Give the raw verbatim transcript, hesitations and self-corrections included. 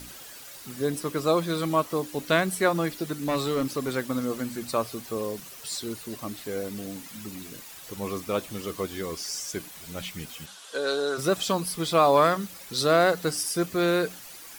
Więc okazało się, że ma to potencjał, no i wtedy marzyłem sobie, że jak będę miał więcej czasu, to przysłucham się mu bliżej. To może zdradźmy, że chodzi o syp na śmieci. Yy, zewsząd słyszałem, że te sypy